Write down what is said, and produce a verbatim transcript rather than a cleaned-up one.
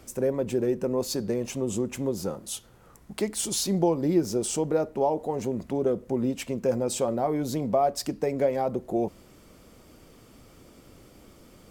extrema-direita no Ocidente nos últimos anos. O que isso simboliza sobre a atual conjuntura política internacional e os embates que têm ganhado corpo?